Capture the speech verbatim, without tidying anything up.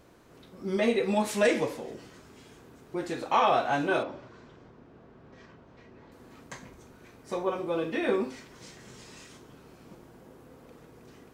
made it more flavorful, which is odd, I know. So what I'm going to do